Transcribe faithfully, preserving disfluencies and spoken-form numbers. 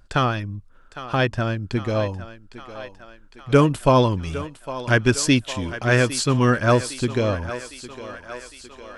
Time, high time to go. Don't follow me. I beseech you. I have somewhere else to go.